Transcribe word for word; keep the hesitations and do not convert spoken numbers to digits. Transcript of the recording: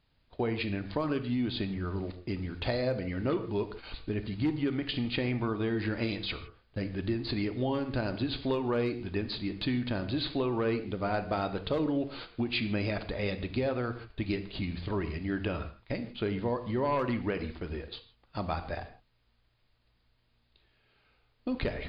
equation in front of you. It's in your in your tab in your notebook. That if you give you a mixing chamber, there's your answer. Take the density at one times its flow rate, the density at two times its flow rate, and divide by the total, which you may have to add together to get Q three, and you're done. Okay, so you've you're already ready for this. How about that? Okay.